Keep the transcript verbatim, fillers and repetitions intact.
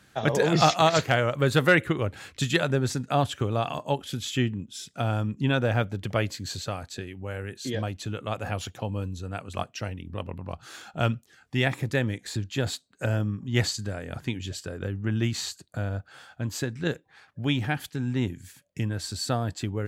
Oh, but, uh, uh, okay, there's a very quick one. Did you? There was an article like Oxford students. Um, you know, they have the debating society where it's yeah. made to look like the House of Commons, and that was like training. Blah blah blah blah. Um, the academics have just um, yesterday, I think it was yesterday, they released uh, and said, look, we have to live in a society where